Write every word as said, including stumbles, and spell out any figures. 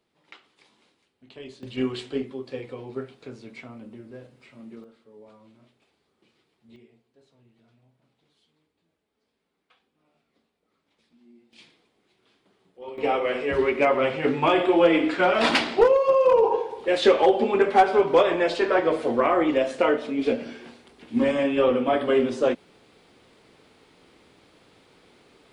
In case the Jewish people take over, because they're trying to do that. They're trying to do it for a while now. Yeah, that's all you gotta know about this. What we got right here, we got right here, microwave cut. Woo! That shit open with the press of a button. That shit like a Ferrari that starts when you say, man, yo, the microwave is like,